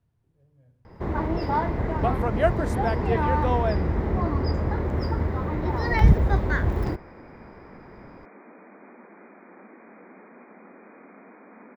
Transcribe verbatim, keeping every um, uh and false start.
But from your perspective, you're going...